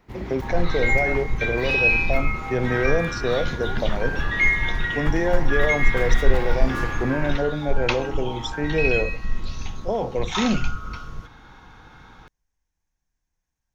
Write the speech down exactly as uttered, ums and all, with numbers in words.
El canto del gallo, el olor del pan y el nivel de ansiedad del panadero. Un día llega un forastero elegante con un enorme reloj de bolsillo de oro. ¡Oh, por fin!